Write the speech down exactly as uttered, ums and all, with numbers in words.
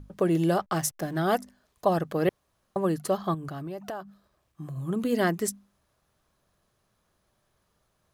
पडिल्लो आसतनाच कॉर्पोरेट येवजणेचो हंगाम येता म्हूण भिरांत दिसता.